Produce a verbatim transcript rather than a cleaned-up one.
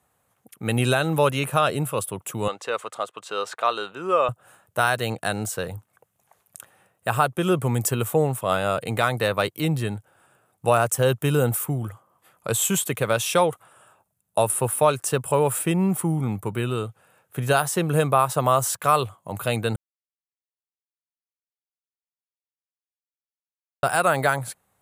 Men i lande, hvor de ikke har infrastrukturen til at få transporteret skraldet videre, der er det en anden sag. Jeg har et billede på min telefon fra en gang, da jeg var i Indien, hvor jeg har taget et billede af en fugl. Og jeg synes, det kan være sjovt at få folk til at prøve at finde fuglen på billedet. Fordi der er simpelthen bare så meget skrald omkring den. Så er der engang